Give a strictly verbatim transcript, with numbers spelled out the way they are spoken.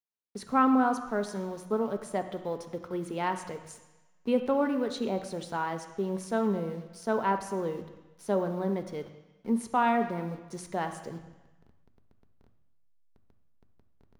As Cromwell's person was little acceptable to the ecclesiastics, the authority which he exercised, being so new, so absolute, so unlimited, inspired them with disgust and